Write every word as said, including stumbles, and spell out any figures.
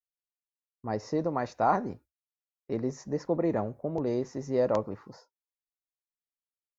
Mais cedo ou mais tarde, eles descobrirão como ler esses hieróglifos.